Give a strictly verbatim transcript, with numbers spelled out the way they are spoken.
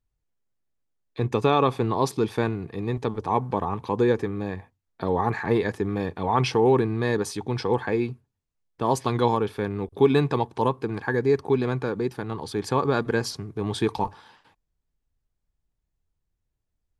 انت تعرف ان اصل الفن ان انت بتعبر عن قضية ما، او عن حقيقة ما، او عن شعور ما، بس يكون شعور حقيقي. ده اصلا جوهر الفن، وكل انت ما اقتربت من الحاجة ديت كل ما انت بقيت فنان اصيل، سواء بقى برسم، بموسيقى.